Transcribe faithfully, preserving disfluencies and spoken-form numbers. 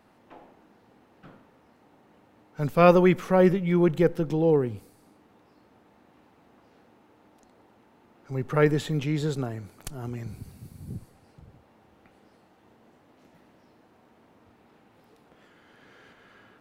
And Father, we pray that you would get the glory. And we pray this in Jesus' name. Amen.